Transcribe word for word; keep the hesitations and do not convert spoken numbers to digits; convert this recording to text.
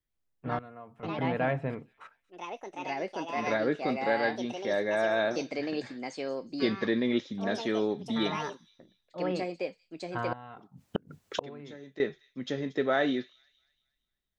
No, no, no, pero Primera primera vez vez en... Grave encontrar a Grave alguien que encontrar a haga, Grave alguien que encontrar a haga, que alguien entrene que en el gimnasio que haga, entrene en el gimnasio que bien. entrene en el Que mucha gente, gimnasio mucha gente va bien. a Ah, ir. Que mucha uy, gente, mucha gente va. Ah, Que mucha uy, gente, mucha gente va y es